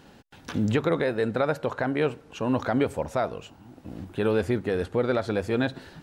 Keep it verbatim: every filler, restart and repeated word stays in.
Yo creo que de entrada estos cambios son unos cambios forzados. Quiero decir que después de las elecciones